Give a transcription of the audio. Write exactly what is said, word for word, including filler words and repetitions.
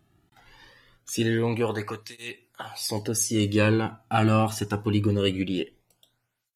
Si les longueurs des côtés sont aussi égales, alors c'est un polygone régulier.